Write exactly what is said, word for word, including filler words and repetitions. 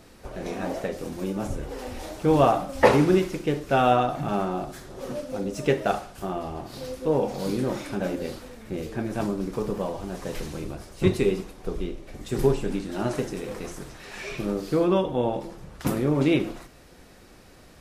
お願いしたいと思います。今日はリムニチケッタあミチケッタあというの課題で、えー、神様の御言葉を話したいと思います。出エジプト記じゅうご章にじゅうなな節です。今日ののように